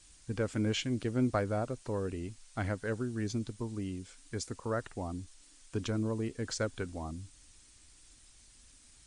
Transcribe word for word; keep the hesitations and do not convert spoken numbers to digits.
The definition given by that authority, I have every reason to believe, is the correct one, the generally accepted one.